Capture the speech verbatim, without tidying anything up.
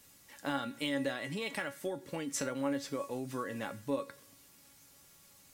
Um, and, uh, and he had kind of four points that I wanted to go over in that book.